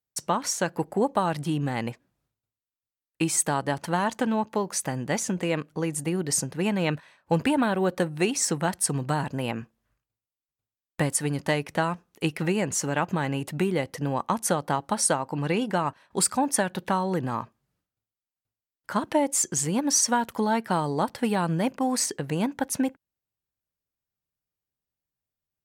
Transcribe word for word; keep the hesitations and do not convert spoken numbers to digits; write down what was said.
pasaku kopā ar ģimeni. Izstāde atvērta no pulksten desmitiem līdz divdesmit vieniem un piemērota visu vecumu bērniem. Pēc viņa teiktā, ik viens var apmainīt biļeti no atceltā pasākuma Rīgā uz koncertu Tallinā. Kāpēc Ziemassvētku laikā Latvijā nebūs vienpadsmit